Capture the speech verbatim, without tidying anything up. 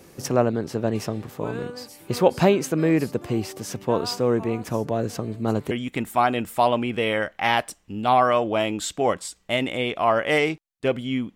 elements of any song performance. It's what paints the mood of the piece to support the story being told by the song's melody. You can find and follow me there at Nara Weng Sports, N A R A W